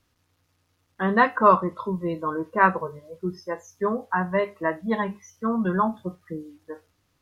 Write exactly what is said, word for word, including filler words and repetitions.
Un accord est trouvé dans le cadre des négociations avec la direction de l'entreprise.